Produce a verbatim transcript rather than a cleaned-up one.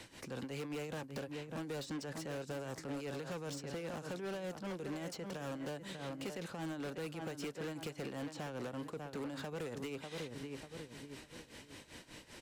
hem yayraptır. on beşinji oktýabrda atlyň ýerli habarçysy Ahal welaýatynyň bir näçe etrafynda keselhanalarda gepatit bilen kesellenen çağlaryň köpdigini habar berdi.